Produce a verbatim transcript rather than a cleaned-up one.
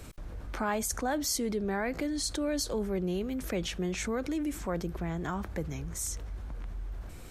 Price Club sued American stores over name infringement shortly before the grand openings.